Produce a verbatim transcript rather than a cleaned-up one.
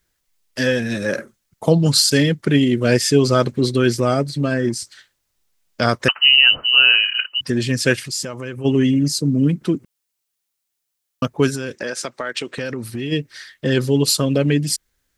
É, como sempre, vai ser usado para os dois lados, mas até a inteligência artificial vai evoluir isso muito. Uma coisa, essa parte eu quero ver é a evolução da medicina.